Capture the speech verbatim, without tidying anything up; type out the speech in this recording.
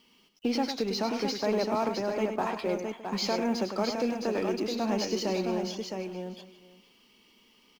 Lisaks tuli sahtlist välja paar peotäit pähkleid, mis sarnaselt kartulitele olid üsna hästi säilinud.